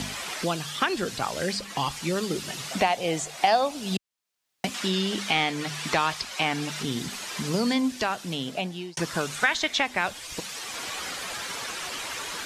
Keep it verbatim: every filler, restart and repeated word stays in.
one hundred dollars off your Lumen. That is L U E N dot M E. Lumen dot me. And use the code FRESH at checkout.